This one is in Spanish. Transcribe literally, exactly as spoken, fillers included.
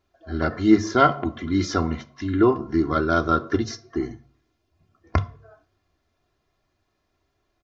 La pieza utiliza un estilo de balada triste.